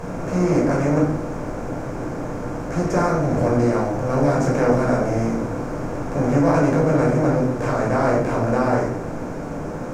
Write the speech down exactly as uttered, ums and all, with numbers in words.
พี่อันนี้มันพี่จ้างผมคนเดียวแล้วงานสเกลขนาดนี้ผมคิดว่าอันนี้ก็เป็นอะไรที่มันถ่ายได้ทำได้